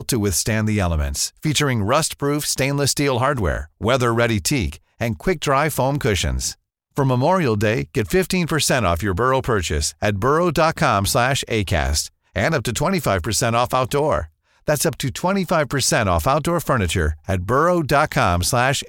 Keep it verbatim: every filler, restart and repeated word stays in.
to withstand the elements. Featuring rust-proof stainless steel hardware, weather-ready teak, and quick-dry foam cushions. For Memorial Day, get fifteen percent off your Burrow purchase at burrow.com slash ACAST and up to twenty-five percent off outdoor. That's up to twenty-five percent off outdoor furniture at burrow.com slash